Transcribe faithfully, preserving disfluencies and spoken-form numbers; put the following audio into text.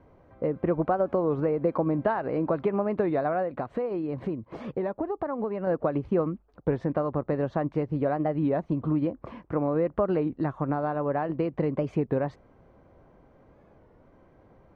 eh, preocupado todos de, de comentar en cualquier momento y a la hora del café y en fin. El acuerdo para un gobierno de coalición presentado por Pedro Sánchez y Yolanda Díaz incluye promover por ley la jornada laboral de treinta y siete horas.